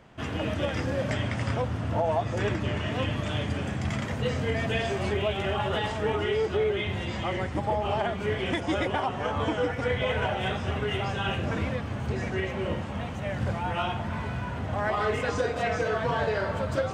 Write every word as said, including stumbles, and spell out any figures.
Oh, I'm in. I was like, come on, laugh. All right, thanks, Eric.